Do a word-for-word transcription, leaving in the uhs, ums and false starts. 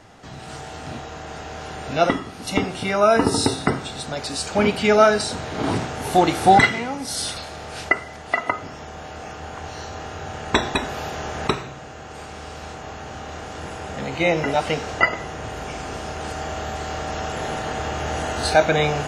Another ten kilos, which just makes us twenty kilos, forty-four pounds. And again, nothing is happening.